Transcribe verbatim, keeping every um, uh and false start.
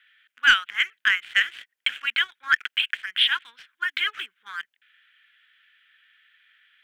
Well then, I says, if we don't want the picks and shovels, what do we want?